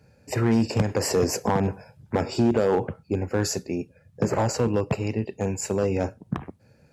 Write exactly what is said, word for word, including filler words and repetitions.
Three campuses on Mahidol University is also located in Salaya.